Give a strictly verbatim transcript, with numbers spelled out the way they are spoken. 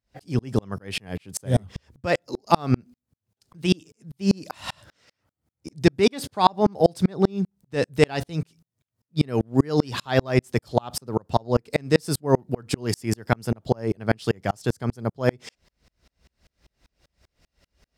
illegal immigration, I should say. Yeah. But um, the the the biggest problem ultimately that that I think you know really highlights the collapse of the Republic, and this is where where Julius Caesar comes into play, and eventually Augustus comes into play.